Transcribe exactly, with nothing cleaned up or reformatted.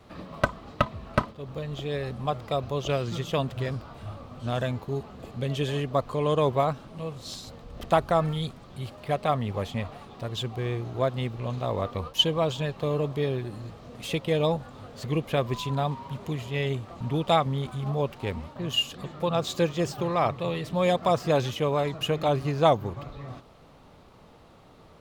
To będzie Matka Boża z Dzieciątkiem na ręku. Będzie rzeźba kolorowa, no, z ptakami i kwiatami właśnie, tak żeby ładniej wyglądała to. Przeważnie to robię siekierą, z grubsza wycinam i później dłutami i młotkiem. Już od ponad czterdziestu lat. To jest moja pasja życiowa i przy okazji zawód.